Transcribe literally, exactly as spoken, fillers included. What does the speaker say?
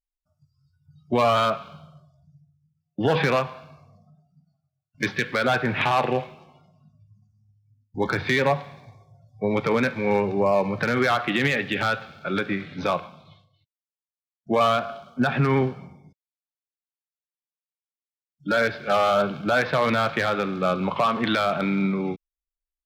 وظفر باستقبالات حارة وكثيرة ومتنوعة في جميع الجهات التي زار. ونحن لا يسعنا في هذا المقام إلا أن